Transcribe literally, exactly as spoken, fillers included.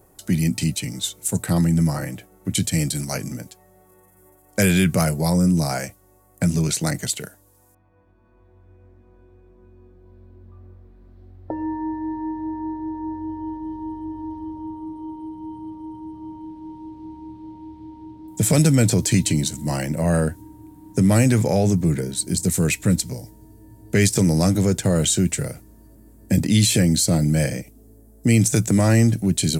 expedient teachings for calming the mind, which attains enlightenment. Edited by Wallen Lai and Lewis Lancaster. The fundamental teachings of mind are: the mind of all the Buddhas is the first principle, based on the Lankavatara Sutra, and I Ching San Mei, means that the mind, which is